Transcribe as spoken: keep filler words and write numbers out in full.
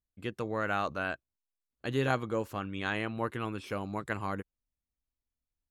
get the word out that I did have a GoFundMe. I am working on the show. I'm working hard.